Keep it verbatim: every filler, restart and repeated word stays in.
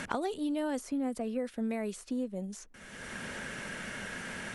I'll let you know as soon as I hear from Mary Stevens.